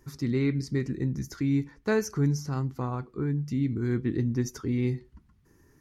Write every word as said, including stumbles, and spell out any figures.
Die Lebensmittelindustrie, das Kunsthandwerk und die Möbelindustrie.